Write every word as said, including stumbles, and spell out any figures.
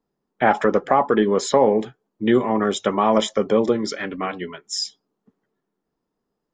After the property was sold, new owners demolished the buildings and monuments.